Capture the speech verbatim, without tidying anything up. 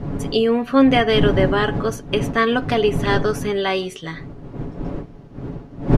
y un fondeadero de barcos están localizados en la isla.